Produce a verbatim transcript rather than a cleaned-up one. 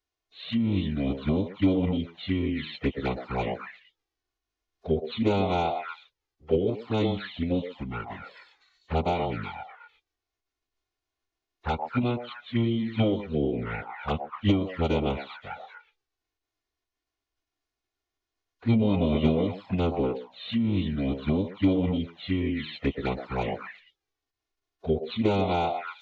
周囲の状況に注意してください。こちらは防災下妻です。ただいま、竜巻注意情報が発表されました。雲の様子など周囲の状況に注意してください。こちらは